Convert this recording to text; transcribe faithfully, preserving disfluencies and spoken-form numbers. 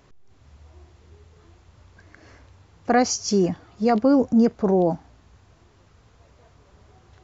прости я был не про